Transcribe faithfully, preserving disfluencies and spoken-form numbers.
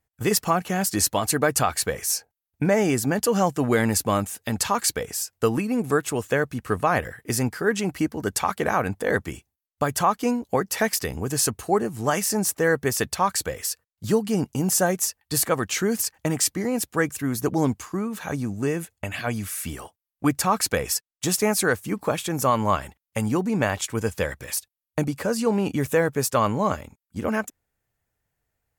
This podcast is sponsored by Talkspace. May is Mental Health Awareness Month, and Talkspace, the leading virtual therapy provider, is encouraging people to talk it out in therapy. By talking or texting with a supportive, licensed therapist at Talkspace, you'll gain insights, discover truths, and experience breakthroughs that will improve how you live and how you feel. With Talkspace, just answer a few questions online, and you'll be matched with a therapist. And because you'll meet your therapist online, you don't have to...